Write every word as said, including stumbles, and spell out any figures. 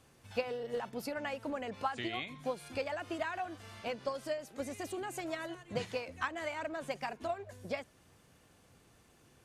que la pusieron ahí como en el patio, ¿sí? Pues que ya la tiraron. Entonces, pues esta es una señal de que Ana de Armas de cartón ya está.